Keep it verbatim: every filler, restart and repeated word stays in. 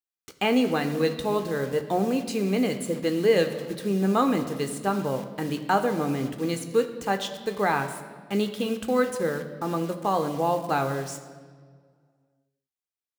Anyone who had told her that only two minutes had been lived between the moment of his stumble and the other moment when his foot touched the grass and he came towards her among the fallen wallflowers.